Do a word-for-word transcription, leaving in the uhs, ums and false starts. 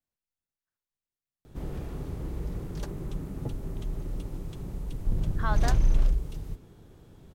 好的。